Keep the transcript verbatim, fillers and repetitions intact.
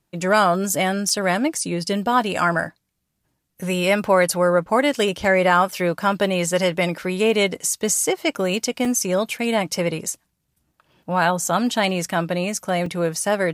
drones, and ceramics used in body armor. The imports were reportedly carried out through companies that had been created specifically to conceal trade activities. While some Chinese companies claim to have severed